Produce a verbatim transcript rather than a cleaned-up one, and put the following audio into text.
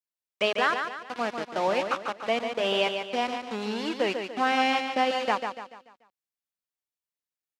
Đẹp lắm, xong rồi buổi tối họ còn lên đèn, trang trí, rồi hoa, cây, đọc